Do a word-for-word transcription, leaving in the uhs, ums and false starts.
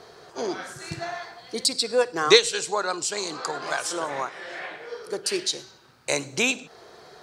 Mm. You teach it good now. This is what I'm saying, co-pastor. Yes, Lord. Good teaching. And deep